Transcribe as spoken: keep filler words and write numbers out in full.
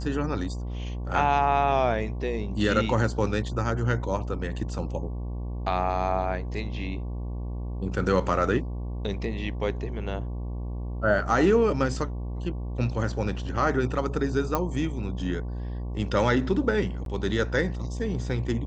ser jornalista. Né? Ah, E era entendi. correspondente da Rádio Record também, aqui de São Paulo. Ah, entendi. Entendeu a parada aí? Entendi, pode terminar. É, aí eu, mas só que como correspondente de rádio, eu entrava três vezes ao vivo no dia. Então aí tudo bem, eu poderia até entrar sem, sem ter ido